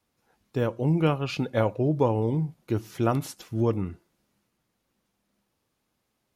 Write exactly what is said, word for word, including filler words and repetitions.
Der ungarischen Eroberung gepflanzt wurden.